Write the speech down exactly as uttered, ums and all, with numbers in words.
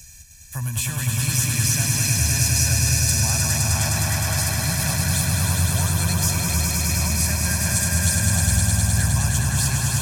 From ensuring easy assembly and disassembly to monitoring highly requested new colors for their award-winning seating, they always have their customers in mind. Their modular seating